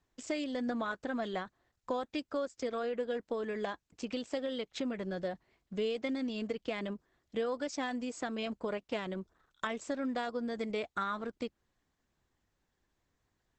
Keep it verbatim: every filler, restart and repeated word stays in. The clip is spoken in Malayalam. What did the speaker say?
ചികിത്സയില്ലെന്ന് മാത്രമല്ല, കോർട്ടിക്കോസ്റ്റെറോയിഡുകൾ പോലുള്ള ചികിത്സകൾ ലക്ഷ്യമിടുന്നത് വേദന നിയന്ത്രിക്കാനും രോഗശാന്തി സമയം കുറയ്ക്കാനും അൾസറുണ്ടാകുന്നതിന്റെ ആവൃത്തി